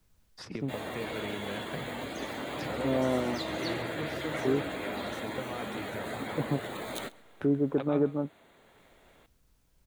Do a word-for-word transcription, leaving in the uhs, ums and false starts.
ये पत्ते पर ही मैं ठीक है। कितना कितना